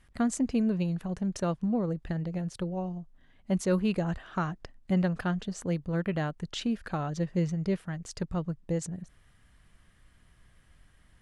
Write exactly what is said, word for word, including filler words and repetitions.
Konstantin Levine felt himself morally pinned against a wall, and so he got hot and unconsciously blurted out the chief cause of his indifference to public business.